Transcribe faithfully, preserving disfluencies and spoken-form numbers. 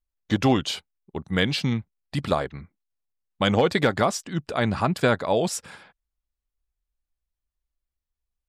Geduld und Menschen, die bleiben. Mein heutiger Gast übt ein Handwerk aus,